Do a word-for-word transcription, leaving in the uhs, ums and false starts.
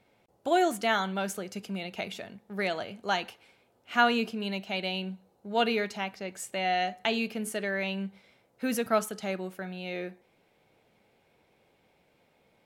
boils down mostly to communication, really. Like, how are you communicating? What are your tactics there? Are you considering who's across the table from you?